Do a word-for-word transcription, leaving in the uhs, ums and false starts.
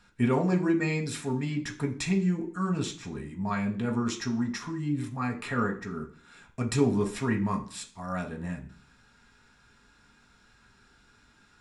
It only remains for me to continue earnestly my endeavors to retrieve my character until the three months are at an end.